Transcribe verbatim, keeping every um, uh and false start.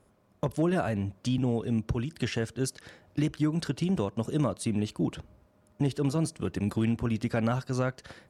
Obwohl er ein Dino im Politgeschäft ist, lebt Jürgen Trittin dort noch immer ziemlich gut. Nicht umsonst wird dem grünen Politiker nachgesagt,